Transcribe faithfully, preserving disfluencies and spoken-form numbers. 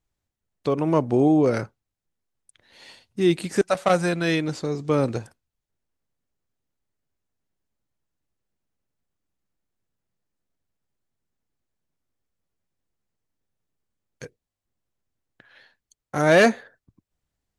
Tô numa boa. E aí, o que que você tá fazendo aí nas suas bandas? Ah, é?